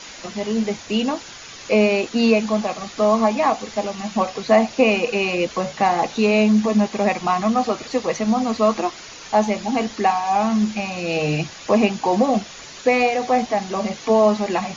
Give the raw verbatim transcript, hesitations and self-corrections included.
conocer el destino eh, y encontrarnos todos allá, porque a lo mejor tú sabes que eh, pues cada quien, pues nuestros hermanos, nosotros, si fuésemos nosotros, hacemos el plan eh, pues en común, pero pues están los esposos, las